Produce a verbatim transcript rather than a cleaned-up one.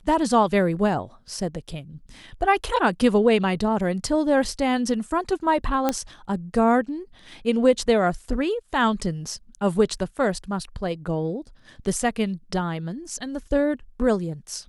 "That is all very well," said the king, "but I cannot give away my daughter until there stands in front of my palace a garden in which there are three fountains, of which the first must play gold, the second diamonds, and the third brilliants."